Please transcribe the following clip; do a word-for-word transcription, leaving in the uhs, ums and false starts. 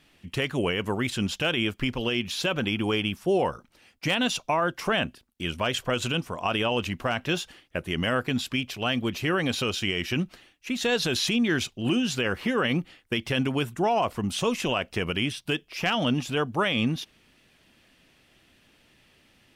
Takeaway of a recent study of people aged seventy to eighty-four. Janice R. Trent is Vice President for Audiology Practice at the American Speech Language Hearing Association. She says as seniors lose their hearing, they tend to withdraw from social activities that challenge their brains